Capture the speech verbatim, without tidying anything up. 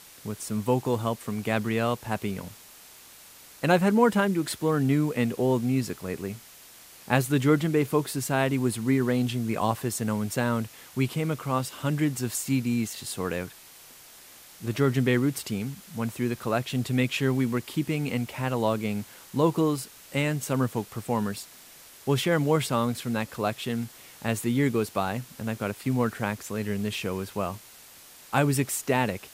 with some vocal help from Gabrielle Papillon. And I've had more time to explore new and old music lately. As the Georgian Bay Folk Society was rearranging the office in Owen Sound, we came across hundreds of C Ds to sort out. The Georgian Bay Roots team went through the collection to make sure we were keeping and cataloging locals and summer folk performers. We'll share more songs from that collection as the year goes by, and I've got a few more tracks later in this show as well. I was ecstatic